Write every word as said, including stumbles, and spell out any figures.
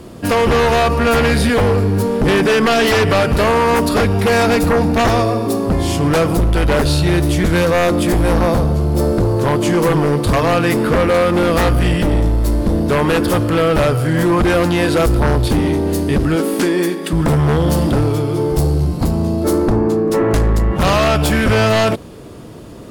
T'en auras plein les yeux et des maillets battants entre cœur et compas. Sous la voûte d'acier tu verras, tu verras, quand tu remonteras les colonnes ravies, d'en mettre plein la vue aux derniers apprentis et bluffer tout le monde. Ah, tu verras.